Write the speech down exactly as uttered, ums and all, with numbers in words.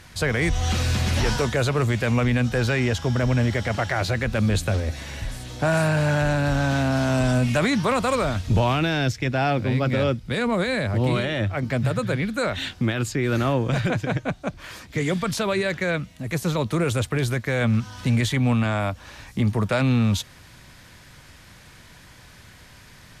S'ha agraït. I en tot cas aprofitem la vinentesa i escombrem una mica cap a casa, que també està bé. Uh, David, bona tarda. Bones, què tal? Com Vinga. va tot? Bé, home, bé. Aquí, oh, bé. Encantat de tenir-te. Merci, de nou. Que jo em pensava ja que a aquestes altures, després de que tinguéssim una importants